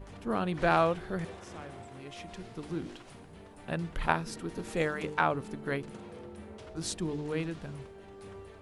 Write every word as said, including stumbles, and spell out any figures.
Durrani bowed her head silently as she took the lute, and passed with the fairy out of the great. The stool awaited them.